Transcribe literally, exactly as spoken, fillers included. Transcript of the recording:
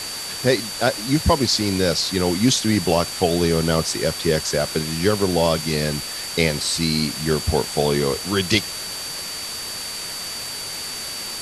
Hey, uh, you've probably seen this. You know, it used to be Blockfolio, and now it's the F T X app. But did you ever log in and see your portfolio? Ridiculous.